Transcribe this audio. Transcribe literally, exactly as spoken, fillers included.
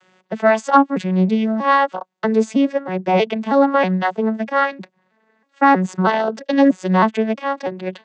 The first opportunity you have, undeceive him, I beg, and tell him I am nothing of the kind." Franz smiled an instant after the Count ended.